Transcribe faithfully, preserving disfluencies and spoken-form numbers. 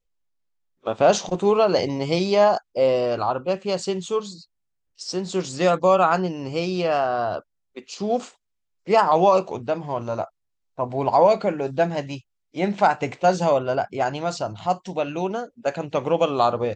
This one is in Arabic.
ما فيهاش خطورة لأن هي آه، العربية فيها سنسورز. السنسورز دي عبارة عن إن هي بتشوف فيها عوائق قدامها ولا لأ. طب والعوائق اللي قدامها دي ينفع تجتازها ولا لأ؟ يعني مثلا حطوا بالونة، ده كان تجربة للعربية،